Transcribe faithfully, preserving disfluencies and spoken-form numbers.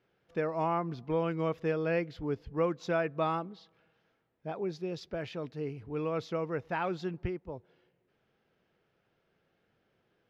their arms, blowing off their legs with roadside bombs. That was their specialty. We lost over a thousand people.